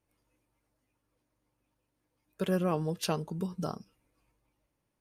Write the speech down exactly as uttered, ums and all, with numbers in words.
— перервав мовчанку Богдан.